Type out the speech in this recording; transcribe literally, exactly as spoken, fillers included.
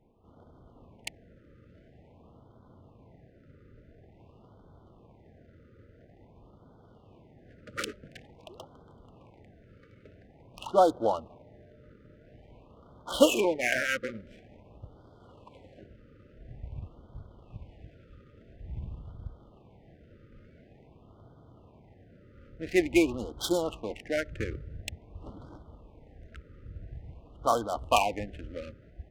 Strike one. Oh, that happened. Let's see if it gives me a chance for a strike two. Probably about five inches, though.